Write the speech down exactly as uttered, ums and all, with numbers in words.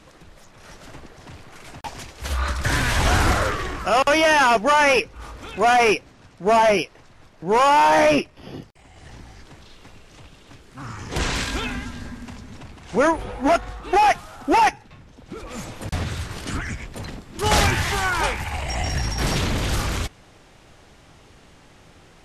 Oh yeah, right! Right! Right! Right! Where? What? What? What?